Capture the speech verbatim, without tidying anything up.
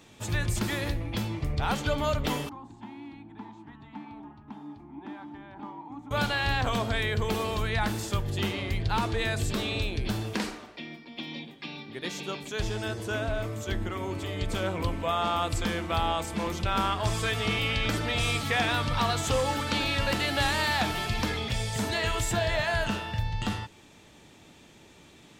Vždycky až do morku kosí, když vidím nějakého uzvaného hejhulu, jak soptí a běsní. Když to přeženete, překroutíte, hlupáci vás možná ocení smíchem, ale soudní lidi ne, směju se jen.